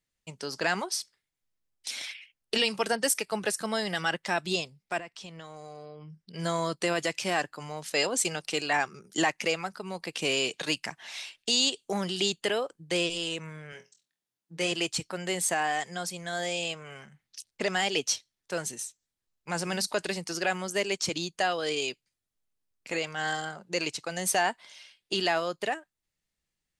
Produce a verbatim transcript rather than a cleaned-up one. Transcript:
quinientos gramos. Y lo importante es que compres como de una marca bien, para que no, no te vaya a quedar como feo, sino que la, la crema como que quede rica. Y un litro de, mm, de leche condensada, no, sino de mm, crema de leche. Entonces, más o menos cuatrocientos gramos de lecherita o de crema de leche condensada. Y la otra,